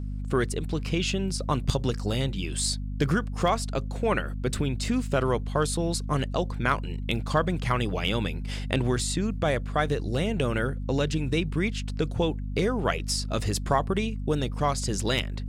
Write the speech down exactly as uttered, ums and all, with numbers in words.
for its implications on public land use. The group crossed a corner between two federal parcels on Elk Mountain in Carbon County, Wyoming, and were sued by a private landowner alleging they breached the, quote, air rights of his property when they crossed his land.